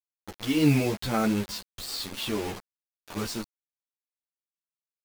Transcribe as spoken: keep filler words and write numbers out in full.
Genmutant, Psycho. Was ist